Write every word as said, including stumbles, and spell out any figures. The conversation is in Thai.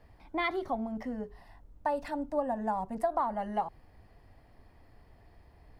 หน้าที่ของมึงคือไปทำตัวหล่อๆเป็นเจ้าบ่าวหล่อๆ